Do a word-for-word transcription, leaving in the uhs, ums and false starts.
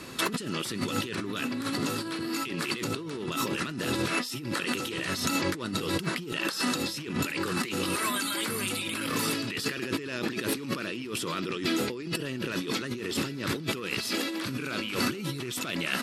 Escúchanos en cualquier lugar. En directo o bajo demanda. Siempre que quieras. Cuando tú quieras. Siempre contigo. Descárgate la aplicación para iOS o Android o entra en radio player españa punto es. Radio Player España.